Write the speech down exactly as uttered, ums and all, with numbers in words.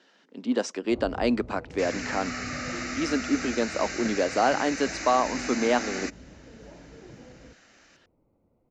in die das Gerät dann eingepackt werden kann. Die sind übrigens auch universal einsetzbar und für mehrere